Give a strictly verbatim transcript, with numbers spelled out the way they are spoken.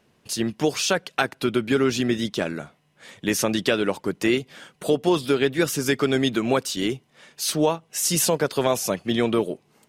pour chaque acte de biologie médicale. Les syndicats, de leur côté, proposent de réduire ces économies de moitié, soit six cent quatre-vingt-cinq millions d'euros.